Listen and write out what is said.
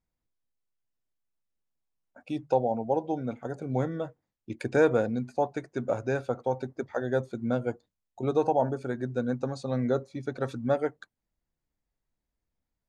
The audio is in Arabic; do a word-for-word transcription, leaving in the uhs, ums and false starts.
أكيد طبعًا، وبرضه من الحاجات المهمة الكتابة، إن أنت تقعد تكتب أهدافك، تقعد تكتب حاجة جات في دماغك، كل ده طبعًا بيفرق جدًا، إن أنت مثلًا جات في فكرة في دماغك